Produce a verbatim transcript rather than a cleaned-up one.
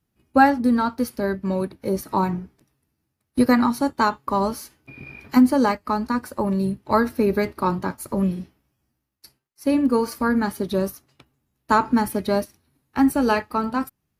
while Do Not Disturb mode is on. You can also tap Calls and select Contacts Only or Favorite Contacts Only. Same goes for Messages. Tap Messages and select Contacts